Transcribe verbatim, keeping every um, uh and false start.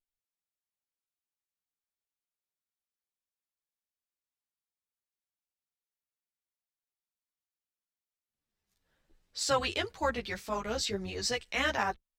So we imported your photos, your music, and ad